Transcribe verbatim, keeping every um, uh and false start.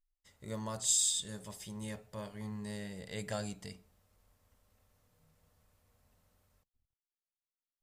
Le match euh, va finir par une euh, égalité.